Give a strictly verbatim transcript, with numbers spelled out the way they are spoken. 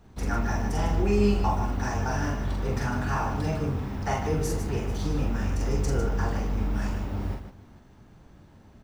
กิจกรรมการแจ้งวิ่งออกกำลังกายบ้างเป็นครั้งคราวเพื่อให้คุณแต่ได้รู้สึกเปลี่ยนที่ใหม่ๆจะได้เจออะไร